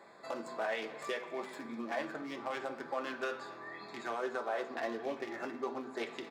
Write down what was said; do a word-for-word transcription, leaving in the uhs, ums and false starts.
von zwei sehr großzügigen Einfamilienhäusern begonnen wird. Diese Häuser weisen eine Wohnfläche von über hundertsechzig